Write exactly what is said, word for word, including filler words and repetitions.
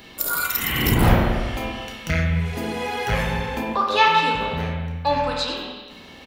O que é aquilo? Um pudim?